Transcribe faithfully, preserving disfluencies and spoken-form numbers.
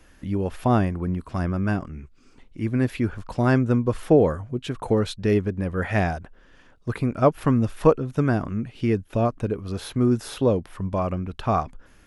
you will find when you climb a mountain, even if you have climbed them before, which of course David never had. Looking up from the foot of the mountain, he had thought that it was a smooth slope from bottom to top.